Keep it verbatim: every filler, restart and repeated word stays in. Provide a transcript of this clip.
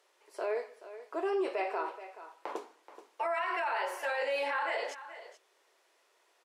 So, good on you, Becca. Alright guys, so there you have it.